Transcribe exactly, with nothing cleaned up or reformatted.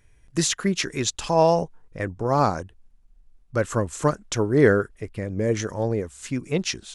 This creature is tall and broad, but from front to rear, it can measure only a few inches.